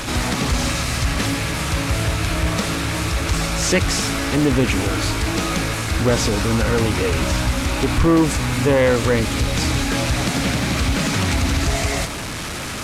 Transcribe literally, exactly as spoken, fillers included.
Six individuals wrestled in the early days to prove their rankings.